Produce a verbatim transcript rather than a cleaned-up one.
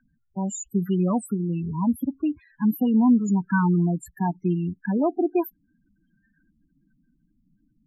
ως βιβλιοφίλοι άνθρωποι, αν θέλουμε όντως να κάνουμε έτσι κάτι καλό, πρέπει